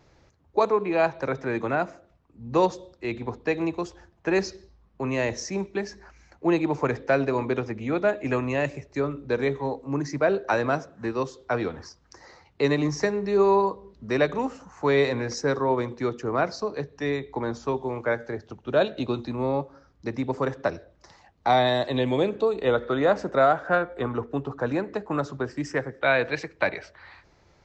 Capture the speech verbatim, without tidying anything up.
cuatro brigadas terrestres de CONAF, dos equipos técnicos, tres unidades simples, un equipo forestal de bomberos de Quillota y la unidad de gestión de riesgo municipal, además de dos aviones. En el incendio de La Cruz fue en el Cerro veintiocho de marzo. Este comenzó con carácter estructural y continuó de tipo forestal. Ah, en el momento, en la actualidad, se trabaja en los puntos calientes con una superficie afectada de tres hectáreas.